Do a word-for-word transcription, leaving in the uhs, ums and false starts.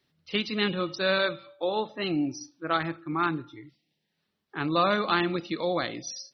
teaching them to observe all things that I have commanded you. And lo, I am with you always,